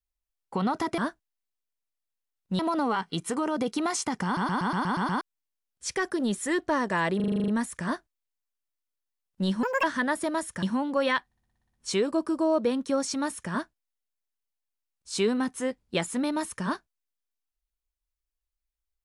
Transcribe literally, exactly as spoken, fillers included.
この建物はいつ頃できましたか？近くにスーパーがありますか？日本語が話せますか？日本語や中国語を勉強しますか？週末休めますか？